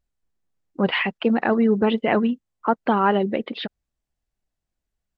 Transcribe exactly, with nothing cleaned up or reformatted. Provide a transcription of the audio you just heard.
متحكمة قوي وبارزة قوي، حاطة على بقية الشخص.